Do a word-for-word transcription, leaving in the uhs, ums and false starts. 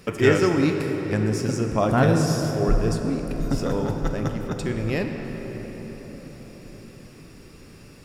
It is a week, and this is a podcast is... for this week. So thank you for tuning in.